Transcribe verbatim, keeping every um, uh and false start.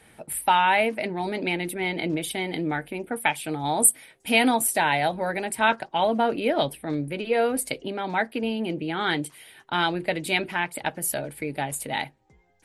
five enrollment management, admission, and marketing professionals, panel style, who are going to talk all about yield, from videos to email marketing and beyond. Uh, we've got a jam-packed episode for you guys today.